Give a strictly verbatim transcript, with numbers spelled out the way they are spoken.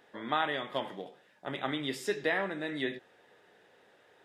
mighty uncomfortable. I mean, I mean, you sit down and then you